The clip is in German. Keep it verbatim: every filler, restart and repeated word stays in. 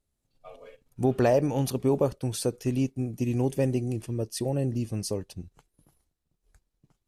Wo bleiben unsere Beobachtungssatelliten, die die notwendigen Informationen liefern sollten?